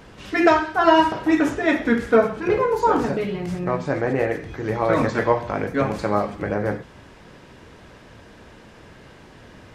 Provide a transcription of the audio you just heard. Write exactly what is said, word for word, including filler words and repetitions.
Mitä? Älä! Mitäs teet, tyttö? No miten mä saan sen pillin sinne? No se meni kyllä ihan oikeassa kohtaa nyt, mutta se vaan menee vielä